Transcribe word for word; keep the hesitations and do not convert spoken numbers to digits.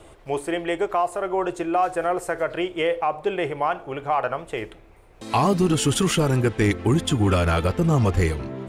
മുസ്ലിം league Kasaragod ജില്ലാ general secretary A Abdul Rahman ഉദ്ഘാടനം ചെയ്തു. ആതുര ശുശ്രൂഷ രംഗത്തെ ഒഴിച്ചുകൂടാനാകാത്ത നാമധേയം